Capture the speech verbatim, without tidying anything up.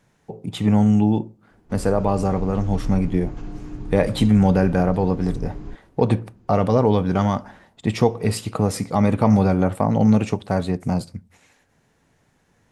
O iki bin onlu mesela bazı arabaların hoşuma gidiyor. Veya iki bin model bir araba olabilirdi. O tip arabalar olabilir ama işte çok eski klasik Amerikan modeller falan onları çok tercih etmezdim.